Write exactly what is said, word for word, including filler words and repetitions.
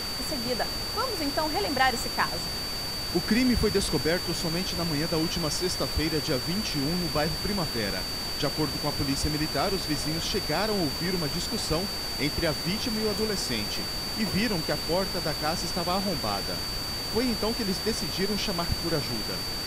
em seguida. Vamos então relembrar esse caso. O crime foi descoberto somente na manhã da última sexta-feira, dia vinte e um, no bairro Primavera. De acordo com a polícia militar, os vizinhos chegaram a ouvir uma discussão entre a vítima e o adolescente e viram que a porta da casa estava arrombada. Foi então que eles decidiram chamar por ajuda.